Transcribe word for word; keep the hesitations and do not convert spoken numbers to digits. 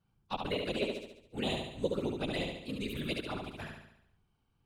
अपने करियर उ'नें मुक्ख रूप कन्नै हिंदी फिल्में च कम्म कीता ऐ।